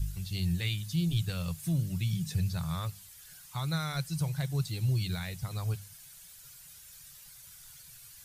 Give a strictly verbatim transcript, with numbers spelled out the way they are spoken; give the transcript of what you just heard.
请累积你的复利成长。好，那自从开播节目以来，常常会